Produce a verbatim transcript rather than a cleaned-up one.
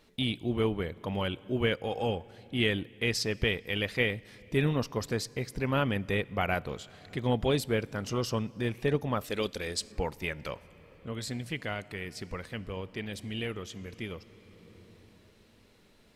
I V V, como el V O O y el S P L G, tienen unos costes extremadamente baratos, que como podéis ver tan solo son del cero coma cero tres por ciento. Lo que significa que si por ejemplo tienes mil euros invertidos